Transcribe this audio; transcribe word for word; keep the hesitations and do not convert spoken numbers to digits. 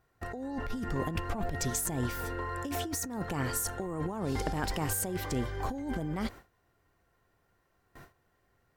All people and property safe. If you smell gas or are worried about gas safety, call the National